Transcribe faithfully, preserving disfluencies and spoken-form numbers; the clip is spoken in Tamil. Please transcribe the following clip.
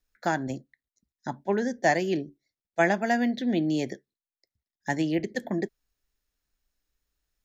உட்கார்ந்தேன். அப்பொழுது தரையில் பளபளவென்று மின்னியது. அதை எடுத்துக்கொண்டு